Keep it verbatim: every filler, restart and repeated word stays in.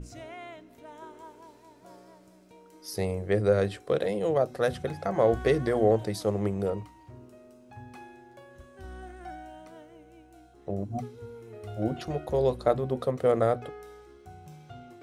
Sim, verdade. Porém, o Atlético ele tá mal. Perdeu ontem, se eu não me engano. O o último colocado do campeonato